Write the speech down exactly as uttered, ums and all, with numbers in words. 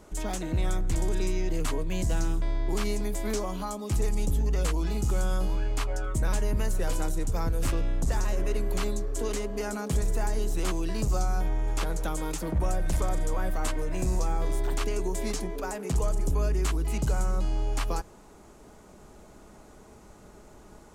Shining near me, only you, they hold me down. Who hit me free or harm, who take me to the holy ground. Now they messy as I say pano, so die, bedding him, so they be an interest, I say Oliver. Can't stand man to boy before my wife, I go new house. I take go fit to buy me coffee before they go to camp.